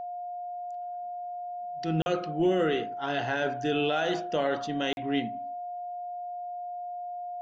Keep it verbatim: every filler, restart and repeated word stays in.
Do not worry, I have the light torch in my grip.